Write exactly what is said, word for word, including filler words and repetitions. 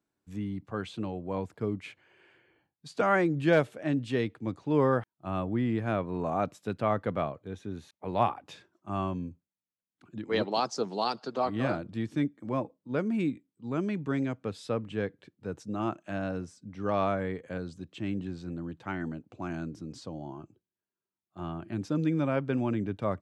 The Personal Wealth Coach, starring Jeff and Jake McClure. Uh, we have lots to talk about. This is a lot. Um, we have lots of lot to talk yeah, about. Yeah. Do you think? Well, let me let me bring up a subject that's not as dry as the changes in the retirement plans and so on, uh, and something that I've been wanting to talk